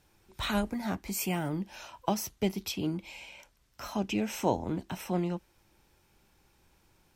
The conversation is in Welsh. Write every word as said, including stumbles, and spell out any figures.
Pawb yn hapus iawn os byddet ti'n codi'r ffôn a ffonio